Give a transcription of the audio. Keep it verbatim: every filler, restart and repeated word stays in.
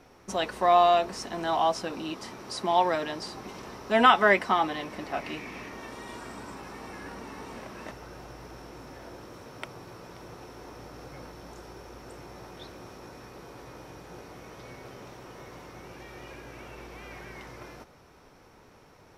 like frogs, and they'll also eat small rodents. They're not very common in Kentucky.